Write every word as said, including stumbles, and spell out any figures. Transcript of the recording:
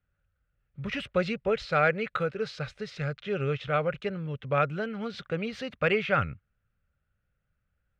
بہٕ چھس پٔزۍ پٲٹھۍ سارنٕے خٲطرٕ سستہٕ صحت چہ رٲچھ راوٹھ کین متبادلن ہنٛز کمی سۭتۍ پریشان۔